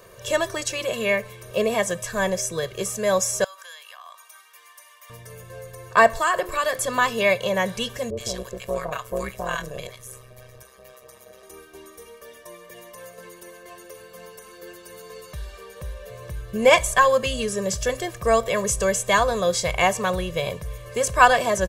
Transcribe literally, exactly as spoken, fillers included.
chemically treated hair, and it has a ton of slip. It smells so good, y'all. I applied the product to my hair and I deep conditioned with it for about forty-five minutes. Next, I will be using the Strengthen Growth and Restore Styling Lotion as my leave-in. This product has a